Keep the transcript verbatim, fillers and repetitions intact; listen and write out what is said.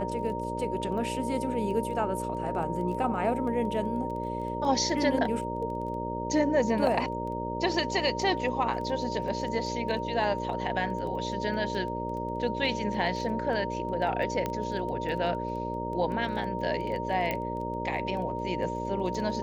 这个这个整个世界就是一个巨大的草台班子，你干嘛要这么认真呢？哦，是真的，真的真的，哎，就是这个这句话，就是整个世界是一个巨大的草台班子，我是真的是就最近才深刻的体会到，而且就是我觉得我慢慢的也在改变我自己的思路，真的是